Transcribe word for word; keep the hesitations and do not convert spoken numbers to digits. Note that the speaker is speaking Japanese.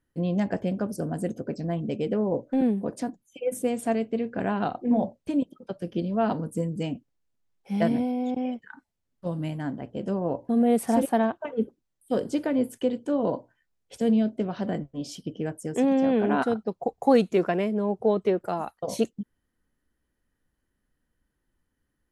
になんか添加物を混ぜるとかじゃないんだけど、うん。こうちゃんと生成されてるから、うん。もう手に取った時にはもう全然へあの綺麗え。な透明なんだけど、透明サそれラサラ。直に、そう、直につけると人によっては肌に刺激が強すぎちゃうかうん。ちょっら、とこ濃いっていうかね、濃厚っていうか、し、